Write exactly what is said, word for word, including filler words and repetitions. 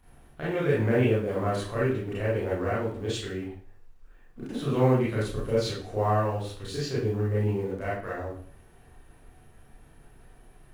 I knew that many of them I was credited with having unraveled the mystery, but this was only because Professor Quarles persisted in remaining in the background.